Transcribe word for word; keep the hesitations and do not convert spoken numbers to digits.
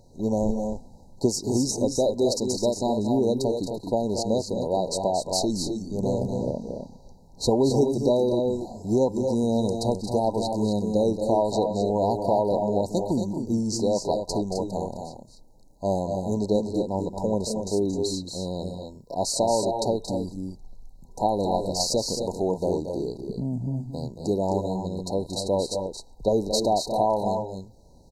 you know, because he's at that distance, at that time of year, that turkey's crane his neck in the right spot to see you, you know. So we hit the dirt, yelp again, and the turkey gobbles again, and Dave crawls up more, I crawl up more. I think we eased up like two more times. Um, ended up getting on the point of some trees, and I saw the turkey probably like a second before Dave did, mm-hmm. and get on him, and the turkey starts, David stopped calling,